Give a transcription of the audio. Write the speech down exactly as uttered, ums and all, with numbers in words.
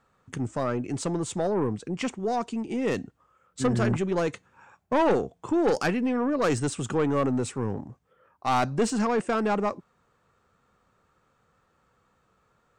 confined in some of the smaller rooms. And just walking in, sometimes mm-hmm. you'll be like, oh, cool, I didn't even realize this was going on in this room. Uh, this is how I found out about